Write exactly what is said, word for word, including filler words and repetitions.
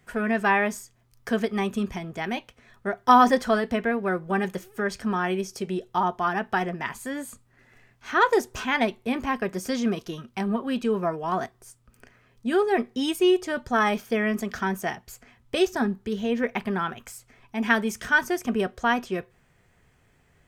coronavirus COVID nineteen pandemic, where all the toilet paper were one of the first commodities to be all bought up by the masses? How does panic impact our decision-making and what we do with our wallets? You'll learn easy to apply theorems and concepts based on behavior economics and how these concepts can be applied to your